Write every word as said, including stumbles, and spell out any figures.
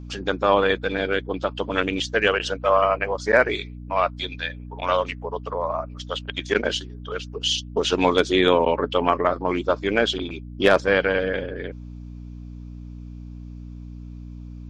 Hemos intentado de tener contacto con el Ministerio, haber intentado negociar y no atienden por un lado ni por otro a nuestras peticiones, y entonces pues pues hemos decidido retomar las movilizaciones y, y hacer... Eh,